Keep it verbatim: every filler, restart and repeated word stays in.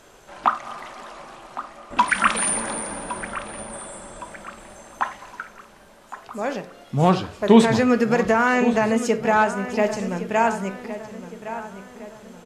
Može? Može, tu smo. Pa da kažemo dobar dan, danas je praznik, srećan vam praznik.